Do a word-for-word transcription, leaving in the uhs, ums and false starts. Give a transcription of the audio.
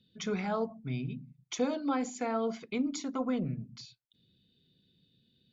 to help me turn myself into the wind.